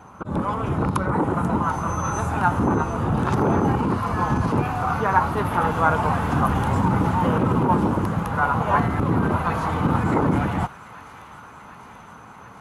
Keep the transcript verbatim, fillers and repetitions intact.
sia la stessa Edoardo tra la